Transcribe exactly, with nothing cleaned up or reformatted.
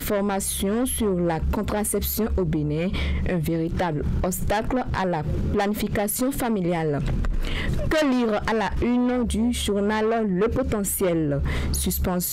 Formation sur la contraception au Bénin, un véritable obstacle à la planification familiale. Que lire à la une du journal Le Potentiel? Suspension